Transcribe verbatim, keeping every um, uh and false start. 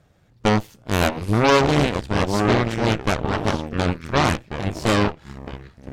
both uh, morally as well as spiritually, that will help them thrive. And so